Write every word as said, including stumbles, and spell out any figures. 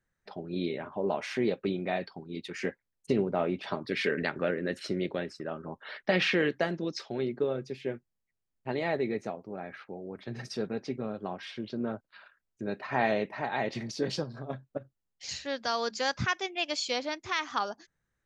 同意，然后老师也不应该同意，就是进入到一场就是两个人的亲密关系当中。但是单独从一个就是谈恋爱的一个角度来说，我真的觉得这个老师真的真的太太爱这个学生了。是的，我觉得他对那个学生太好了。